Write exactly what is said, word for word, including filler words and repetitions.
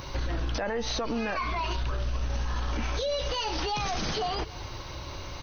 That is something that...